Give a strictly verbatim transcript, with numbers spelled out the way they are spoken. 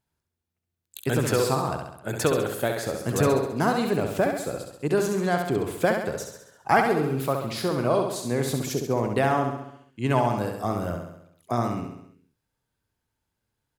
It's until, a facade. Until it affects us. Until, right? Not even affects us. It doesn't even have to affect us. I could live in fucking Sherman Oaks and there's some shit going down, you know, on the, on the, on,